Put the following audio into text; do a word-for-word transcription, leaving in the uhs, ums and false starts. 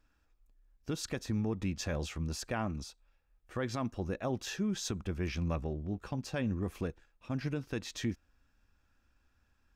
thus getting more details from the scans. For example, the L two subdivision level will contain roughly one hundred thirty-two